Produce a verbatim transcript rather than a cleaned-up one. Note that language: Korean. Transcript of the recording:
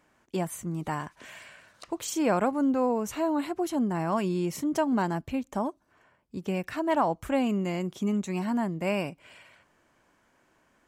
이었습니다. 혹시 여러분도 사용을 해보셨나요? 이 순정 만화 필터? 이게 카메라 어플에 있는 기능 중에 하나인데